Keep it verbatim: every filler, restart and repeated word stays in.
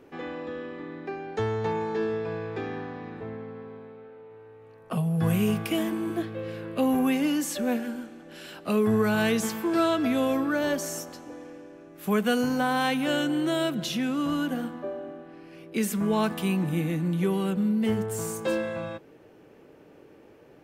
Awaken, O Israel, arise from your rest, for the Lion of Judah is walking in your midst.